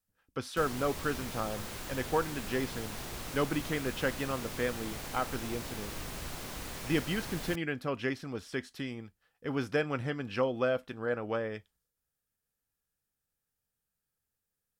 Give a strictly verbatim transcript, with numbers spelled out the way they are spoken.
but served no prison time, and according to Jason, nobody came to check in on the family after the incident. The abuse continued until Jason was sixteen. It was then when him and Joel left and ran away.